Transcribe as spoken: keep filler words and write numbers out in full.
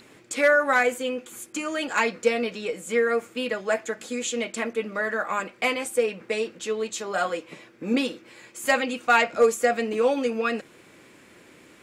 terrorizing, stealing identity at zero feet, electrocution, attempted murder on N S A bait, Julie Chialelli. Me, seventy-five oh seven, the only one